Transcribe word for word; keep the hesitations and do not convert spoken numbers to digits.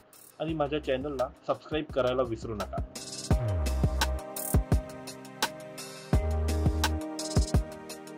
आणि माझ्या चॅनलला सबस्क्राइब करायला विसरू नका।